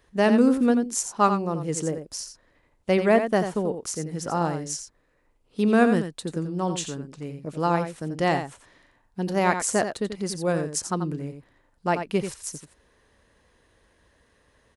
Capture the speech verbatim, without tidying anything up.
Their movements hung on his lips. They read their thoughts in his eyes. He murmured to them nonchalantly of life and death, and they accepted his words humbly, like gifts of